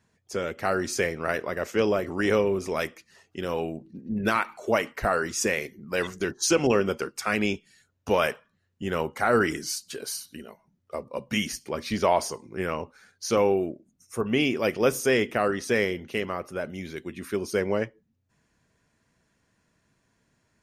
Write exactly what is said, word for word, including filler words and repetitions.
to Kairi Sane, right? Like, I feel like Riho is like, you know, not quite Kairi Sane. They're, they're similar in that they're tiny, but, you know, Kairi is just, you know, a, a beast. Like, she's awesome, you know? So for me, like, let's say Kairi Sane came out to that music. Would you feel the same way?